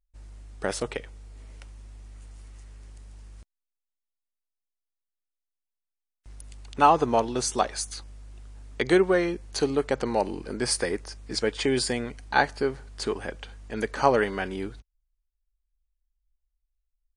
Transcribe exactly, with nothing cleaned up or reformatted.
Press OK. Now the model is sliced. A good way to look at the model in this state is by choosing Active Toolhead in the Coloring menu